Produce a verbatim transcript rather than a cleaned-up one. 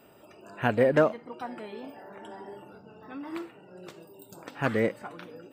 Hadek dok. Hadek.